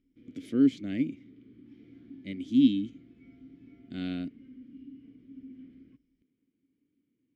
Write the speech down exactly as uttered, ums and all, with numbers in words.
the first night, and he uh,